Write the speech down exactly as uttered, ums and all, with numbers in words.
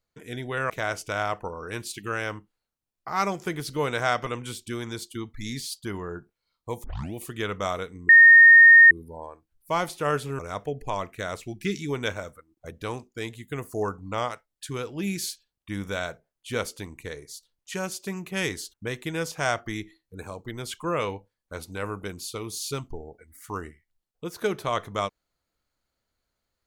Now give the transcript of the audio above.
anywhere, Cast app or Instagram. I don't think it's going to happen. I'm just doing this to appease Stuart. Hopefully we'll forget about it and move on. Five stars on Apple Podcasts will get you into heaven. I don't think you can afford not to at least do that just in case. Just in case. Making us happy and helping us grow has never been so simple and free. Let's go talk about